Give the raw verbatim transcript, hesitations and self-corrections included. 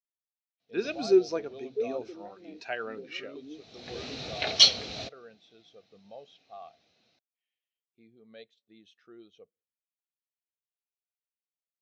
This episode is like a big deal for the entire run of the show. Utterances of the Most High. He who makes these truths a